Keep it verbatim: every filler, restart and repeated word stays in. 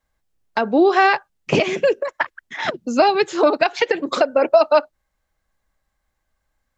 ابوها كان ضابط في مكافحة المخدرات.